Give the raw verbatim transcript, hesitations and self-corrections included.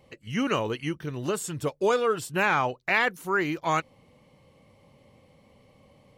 You know that you can listen to Oilers Now ad-free on